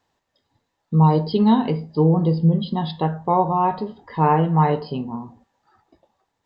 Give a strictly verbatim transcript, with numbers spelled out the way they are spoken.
Meitinger ist Sohn des Münchner Stadtbaurates Karl Meitinger.